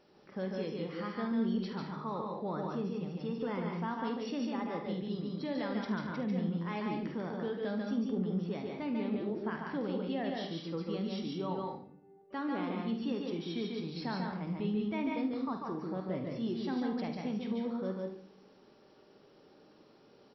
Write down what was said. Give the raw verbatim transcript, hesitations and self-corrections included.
可解决哈登离场后火箭前阶段发挥欠佳的弊病。这两场证明埃里克戈登进步明显，但仍无法作为第二持球点使用。当然，一切只是纸上谈兵，但灯泡组合本季尚未展现出和